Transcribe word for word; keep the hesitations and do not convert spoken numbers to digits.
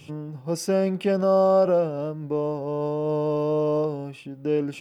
حسین کنارم باش دل